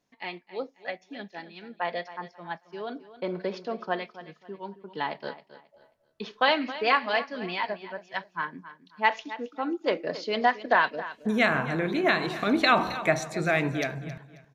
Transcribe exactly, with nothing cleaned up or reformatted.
ein großes I T-Unternehmen bei der Transformation in Richtung kollektive Führung begleitet. Ich freue mich sehr, heute mehr darüber zu erfahren. Herzlich willkommen, Silke. Schön, dass du da bist. Ja, hallo Lea, ich freue mich auch, Gast zu sein hier.